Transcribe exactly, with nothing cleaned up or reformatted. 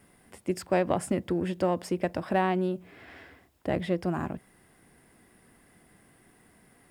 estetickú aj vlastne tú, že toho psíka to chráni. Takže je to náročné.